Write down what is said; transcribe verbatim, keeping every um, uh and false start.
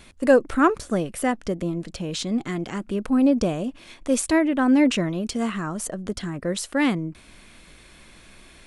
The goat promptly accepted the invitation, and at the appointed day, they started on their journey to the house of the tiger's friend.